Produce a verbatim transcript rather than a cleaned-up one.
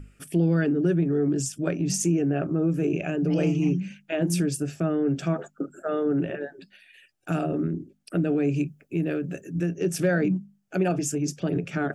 floor in the living room is what you see in that movie, and the Man. way he answers the phone, talks to the phone, and um, and the way he, you know, the, the, it's very. I mean, obviously he's playing a character.